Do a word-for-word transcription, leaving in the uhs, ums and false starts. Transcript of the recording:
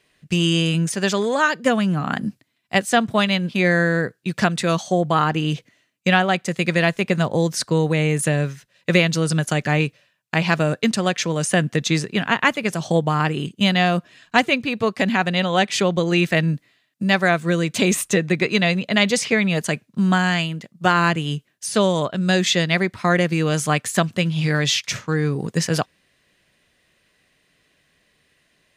being. So there's a lot going on. At some point in here, you come to a whole body. You know, I like to think of it, I think in the old school ways of evangelism, it's like I I have an intellectual assent that Jesus, you know, I, I think it's a whole body, you know. I think people can have an intellectual belief and never have really tasted the good, you know, and I just hearing you, it's like mind, body, soul, emotion, every part of you is like something here is true. This is